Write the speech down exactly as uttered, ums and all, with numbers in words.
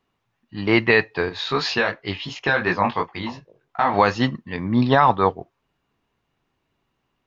Les dettes sociales et fiscales des entreprises avoisinent le milliard d'euros.